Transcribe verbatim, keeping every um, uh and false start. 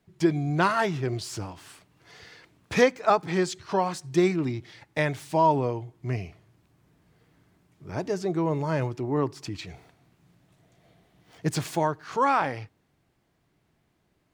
deny himself, pick up his cross daily, and follow me. That doesn't go in line with the world's teaching. It's a far cry